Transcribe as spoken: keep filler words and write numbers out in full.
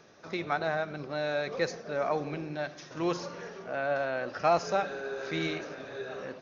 معناها من كسب أو من فلوس الخاصة في